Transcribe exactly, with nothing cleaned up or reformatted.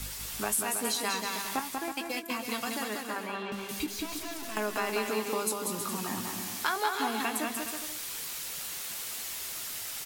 وسط شهر و دیگر تبلیغات رسانه‌ای پیچ برابری رو بازگو می‌کنند. اما حقیقت